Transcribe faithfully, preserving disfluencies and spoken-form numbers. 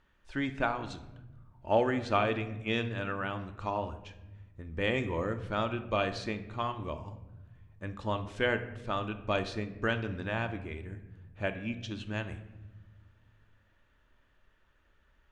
three thousand, all residing in and around the college. In Bangor, founded by Saint Comgall, and Clonfert, founded by Saint Brendan the Navigator, had each as many.